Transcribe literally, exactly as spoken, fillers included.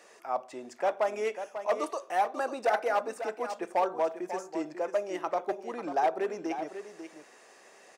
आप चेंज कर पाएंगे। और दोस्तों ऐप में भी जाके आप इसके कुछ डिफॉल्ट वॉच फेसेस चेंज कर पाएंगे। यहाँ पे आपको पूरी लाइब्रेरी देखने